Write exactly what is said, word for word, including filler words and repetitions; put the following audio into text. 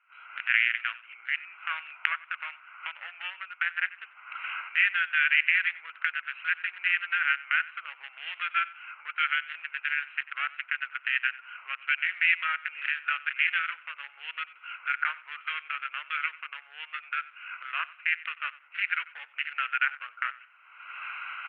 Is de regering dan immuun van klachten van, van omwonenden bij de rechter? Nee, een uh, regering moet kunnen beslissingen nemen en mensen of omwonenden moeten hun individuele situatie kunnen verdedigen. Wat we nu meemaken is dat de ene groep van omwonenden er kan voor zorgen dat een andere groep van omwonenden last heeft totdat die groep opnieuw naar de rechtbank gaat.